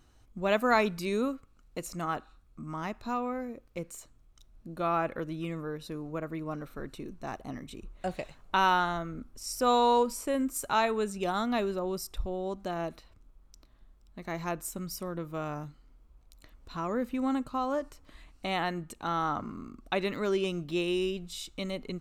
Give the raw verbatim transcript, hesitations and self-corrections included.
whatever I do, it's not my power, it's God or the universe or whatever you want to refer to, that energy. Okay. Um, so since I was young, I was always told that like I had some sort of a power, if you want to call it. And um, I didn't really engage in it in,